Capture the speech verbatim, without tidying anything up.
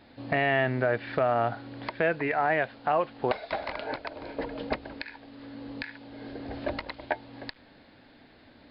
and I've uh, fed the I F output